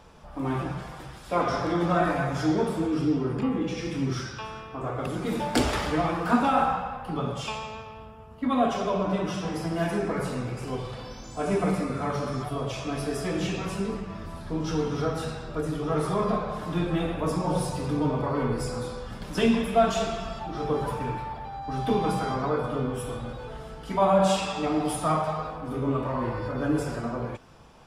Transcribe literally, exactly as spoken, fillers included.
Нормально. Также наблюдаем живот в нужный уровень, ну и чуть-чуть выше. Вот так, Адзуки. Ката, кибадачи. Кибадачи удобно тем, что если не один противник, если вот один противник хорошо двигает удачи, но если следующий противник, то лучше его держать позицию удара разворота, дает мне возможности в другом направлении сразу. Дзеньгу удачи уже только вперед. Уже трудно стартовать в другую сторону. Кибадачи я могу старт в другом направлении, когда несколько нападающих.